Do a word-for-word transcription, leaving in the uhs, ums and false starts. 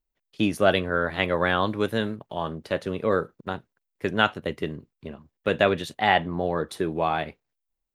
he's letting her hang around with him on Tatooine or not 'cause not that they didn't, you know, but that would just add more to why